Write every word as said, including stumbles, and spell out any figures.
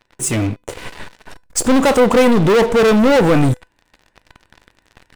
спонукати Україну до перемовин.